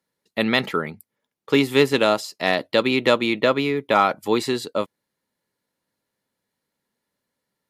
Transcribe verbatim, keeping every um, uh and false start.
and mentoring, please visit us at w w w dot voices of